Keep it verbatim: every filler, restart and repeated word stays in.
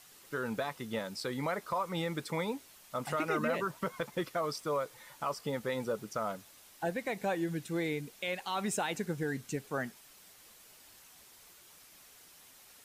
and back again. So you might have caught me in between. I'm trying to remember, but I think I was still at House Campaigns at the time. I think I caught you in between. And obviously I took a very different